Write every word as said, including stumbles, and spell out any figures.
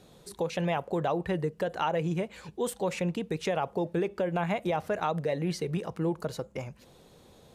इस क्वेश्चन में आपको डाउट है, दिक्कत आ रही है, उस क्वेश्चन की पिक्चर आपको क्लिक करना है या फिर आप गैलरी से भी अपलोड कर सकते हैं।